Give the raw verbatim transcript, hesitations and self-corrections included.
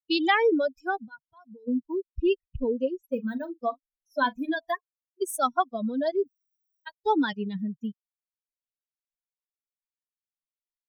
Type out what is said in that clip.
ପିଲାଏ ମଧ୍ୟ ବାପା ବୋଉଙ୍କୁ ଠିକ୍ ଠଉରେଇ ସେମାନଙ୍କ ସ୍ୱାଧୀନତା କି ସହଗମନରେ ହାତ ମାରି ନାହାନ୍ତି।